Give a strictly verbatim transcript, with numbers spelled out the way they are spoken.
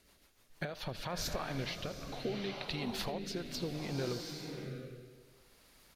Er verfasste eine Stadtchronik, die in Fortsetzungen in der Lo